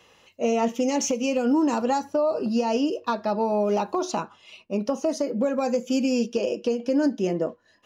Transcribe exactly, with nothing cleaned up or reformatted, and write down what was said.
Eh, al final se dieron un abrazo y ahí acabó la cosa. Entonces eh, vuelvo a decir y que, que, que no entiendo.